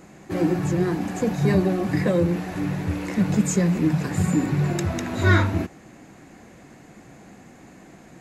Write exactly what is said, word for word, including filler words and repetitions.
每个字がめっちゃ記憶の顔に그렇게 지어진 것 같습니다.